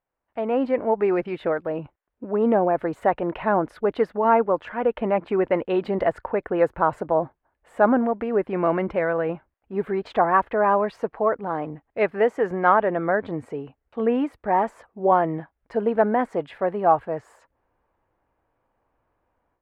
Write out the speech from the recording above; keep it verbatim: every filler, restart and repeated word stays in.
An agent will be with you shortly. We know every second counts, which is why we'll try to connect you with an agent as quickly as possible. Someone will be with you momentarily. You've reached our after-hours support line. If this is not an emergency, please press one to leave a message for the office.